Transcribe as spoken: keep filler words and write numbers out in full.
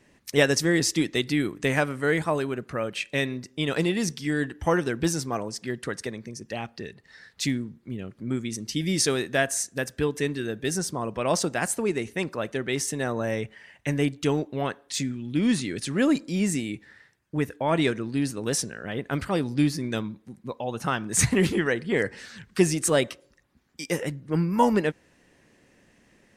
Yeah, that's very astute. They do. They have a very Hollywood approach, and you know, and it is geared. Part of their business model is geared towards getting things adapted to, you know, movies and T V. So that's that's built into the business model. But also, that's the way they think. Like, they're based in L A, and they don't want to lose you. It's really easy with audio to lose the listener, right? I'm probably losing them all the time in this interview right here, because it's like a, a moment of